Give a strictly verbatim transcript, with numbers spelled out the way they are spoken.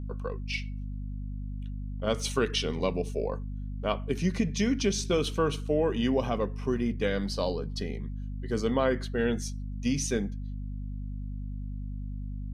approach. That's friction, level four. Now, if you could do just those first four, you will have a pretty damn solid team. Because in my experience, decent